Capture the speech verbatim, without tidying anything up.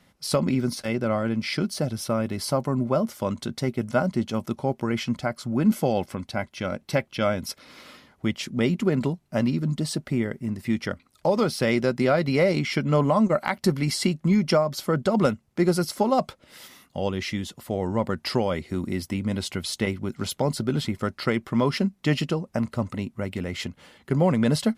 Some even say that Ireland should set aside a sovereign wealth fund to take advantage of the corporation tax windfall from tech, gi- tech giants, which may dwindle and even disappear in the future. Others say that the I D A should no longer actively seek new jobs for Dublin because it's full up. All issues for Robert Troy, who is the Minister of State with responsibility for trade promotion, digital and company regulation. Good morning, Minister.